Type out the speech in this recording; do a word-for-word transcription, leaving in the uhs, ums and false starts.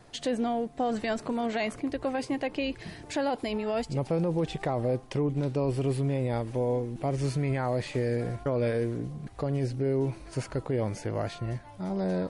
mężczyzną po związku małżeńskim, tylko właśnie takiej przelotnej miłości. Na pewno było ciekawe, trudne do zrozumienia, bo bardzo zmieniała się rola. Koniec był zaskakujący właśnie, ale